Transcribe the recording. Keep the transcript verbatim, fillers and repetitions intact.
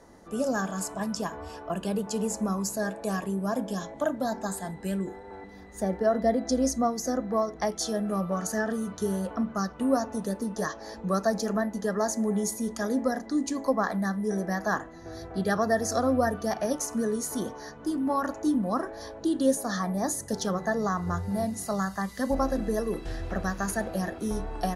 di Laras Panjang, organik jenis Mauser dari warga perbatasan Belu. C P organik jenis Mauser Bolt Action nomor seri G empat dua tiga tiga buatan Jerman tiga belas munisi kaliber tujuh koma enam milimeter didapat dari seorang warga ex-milisi Timor Timur di Desa Hanes, Kecamatan Lamagnen Selatan, Kabupaten Belu, perbatasan R I